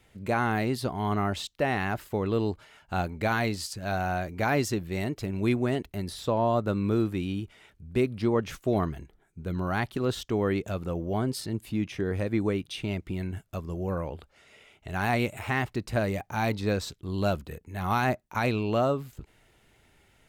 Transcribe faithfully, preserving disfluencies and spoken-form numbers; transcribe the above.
guys on our staff for a little uh, guys uh, guys event, and we went and saw the movie Big George Foreman, the miraculous story of the once and future heavyweight champion of the world. And I have to tell you, I just loved it. Now, I, I love